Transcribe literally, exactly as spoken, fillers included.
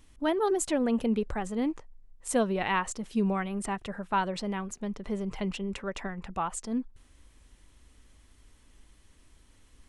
"When will Mister Lincoln be president?" Sylvia asked a few mornings after her father's announcement of his intention to return to Boston.